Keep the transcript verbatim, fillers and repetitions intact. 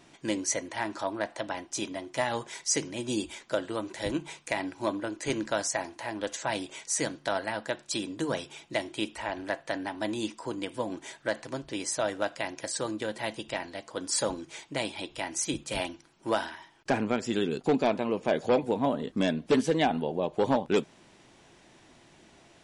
หนึ่งเส้นทางของรัฐบาลจีนดังกล่าวซึ่งในนี้ก็รวมถึงการร่วมลงทุนก่อสร้างทางรถไฟเชื่อมต่อลาวกับจีนด้วยดังที่ท่านรัตนมณีคุณในวงศ์รัฐมนตรีซอยว่าการกระทรวงโยธาธิการและขนส่งได้ให้การชี้แจงว่าการวางสิเหลือโครงการทางรถไฟของพวกเฮานี่แม่นเป็นสัญญาณบอกว่าพวกเฮาเริ่ม